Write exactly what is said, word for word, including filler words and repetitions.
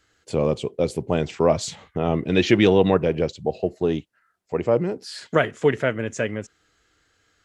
So that's that's the plans for us. Um, and they should be a little more digestible, hopefully forty-five minutes. Right. forty-five minute segments.